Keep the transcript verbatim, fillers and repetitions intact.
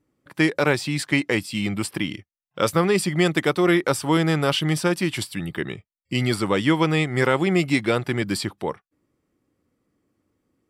российской ай ти-индустрии, основные сегменты которой освоены нашими соотечественниками и не завоеваны мировыми гигантами до сих пор.